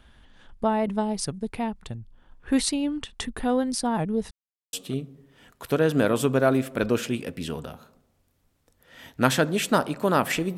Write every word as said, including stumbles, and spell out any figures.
by advice of the captain, who seemed to coincide with ktoré sme rozoberali v predošlých epizódach. Naša dnešná ikona vševiditeľnosti